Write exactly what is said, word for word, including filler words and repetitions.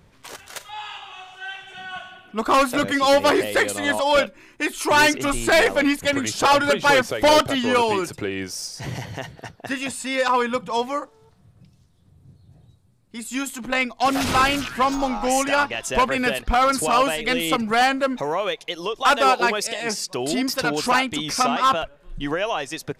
Look how he's looking over. He's sixty years old. He's trying to save and he's getting shouted at by a forty year old. Please. Did you see how he looked over? He's used to playing online from Mongolia, probably in his parents' house against some random heroic. It looked like they were almost getting stalled teams that are trying to come up. You realize it's because